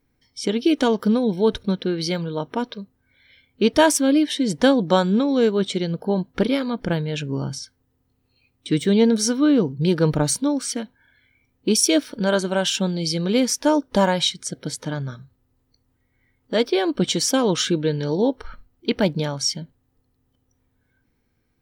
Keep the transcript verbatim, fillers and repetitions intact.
Сергей толкнул воткнутую в землю лопату, и та, свалившись, долбанула его черенком прямо промеж глаз. Тютюнин взвыл, мигом проснулся и, сев на разворошенной земле, стал таращиться по сторонам. Затем почесал ушибленный лоб и поднялся.